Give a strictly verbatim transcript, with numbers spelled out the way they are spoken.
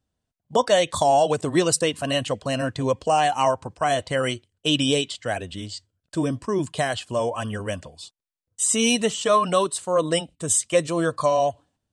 Book a call with the Real Estate Financial Planner to apply our proprietary eighty-eight strategies to improve cash flow on your rentals. See the show notes for a link to schedule your call